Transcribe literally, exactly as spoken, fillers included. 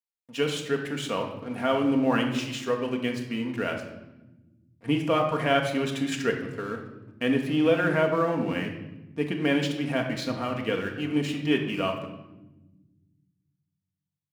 just stripped herself, and how in the morning she struggled against being dressed. And he thought perhaps he was too strict with her, and if he let her have her own way, they could manage to be happy somehow together, even if she did eat off the